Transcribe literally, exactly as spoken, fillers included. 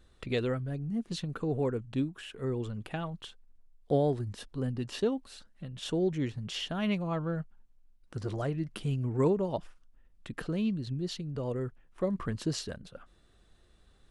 Together a magnificent cohort of dukes, earls, and counts, all in splendid silks, and soldiers in shining armor, the delighted king rode off to claim his missing daughter from Princess Zenza.